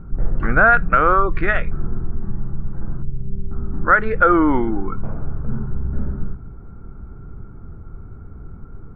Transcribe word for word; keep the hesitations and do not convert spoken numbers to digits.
And that, okay. Ready? Oh.